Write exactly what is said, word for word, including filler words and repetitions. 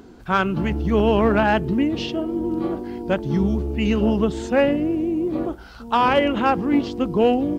And with your admission that you feel the same, I'll have reached the goal